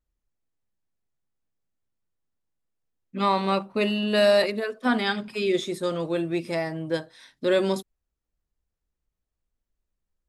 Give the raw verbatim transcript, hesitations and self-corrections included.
No, ma quel, in realtà neanche io ci sono quel weekend. Dovremmo